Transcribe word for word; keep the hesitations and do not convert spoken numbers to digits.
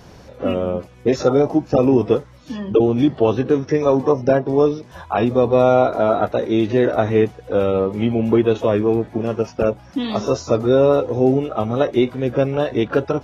हे सगळं खूप चालू होतं. The only positive thing out of that was I बाबा आता एजेड आहेत, मी मुंबईत असतो, आई बाबा पुण्यात असतात, असं सगळं होऊन आम्हाला एकमेकांना एकत्र